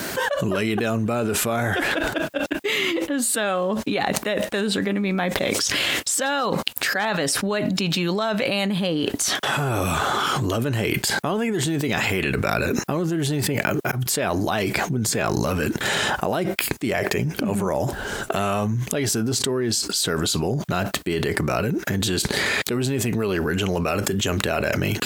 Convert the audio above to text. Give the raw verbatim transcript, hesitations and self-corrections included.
Lay you down by the fire. So, yeah, that, those are going to be my picks. So, Travis, what did you love and hate? Oh, love and hate. I don't think there's anything I hated about it. I don't think there's anything I, I would say I like. I wouldn't say I love it. I like the acting mm-hmm. overall. Um, like I said, the story is serviceable, not to be a dick about it. And just, there wasn't anything really original about it that jumped out at me.